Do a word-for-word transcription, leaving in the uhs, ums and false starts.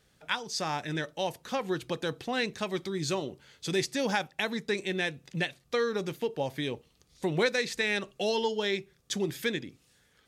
outside and they're off coverage, but they're playing cover three zone. So they still have everything in that, in that third of the football field from where they stand all the way to infinity.